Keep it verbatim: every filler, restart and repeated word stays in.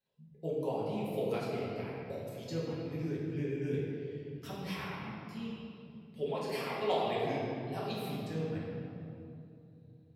องค์กรที่โฟกัสในการออกฟีเจอร์ใหม่เรื่อยๆเรื่อยๆคำถามที่ผมว่าจะถามตลอดเลยคือแล้วไอ้ฟีเจอร์ใหม่